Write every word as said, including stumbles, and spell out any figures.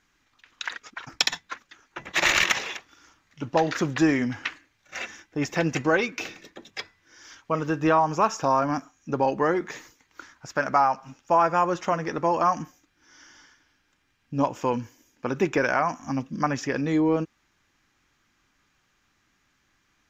the bolt of doom. These tend to break. When I did the arms last time, the bolt broke. I spent about five hours trying to get the bolt out. Not fun, but I did get it out and I've managed to get a new one.